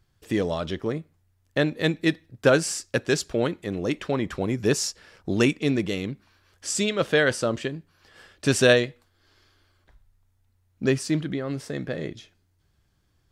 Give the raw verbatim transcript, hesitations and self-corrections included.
theologically. And and it does, at this point in late twenty twenty, this late in the game, seem a fair assumption to say they seem to be on the same page.